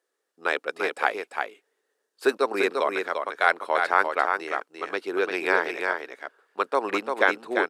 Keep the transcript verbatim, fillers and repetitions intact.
ในประเทศไทยซึ่งต้องเรียนก่อนนะครับการขอช้างกลับเนี่ยมันไม่ใช่เรื่องง่ายๆนะครับมันต้องลิ้นการทูต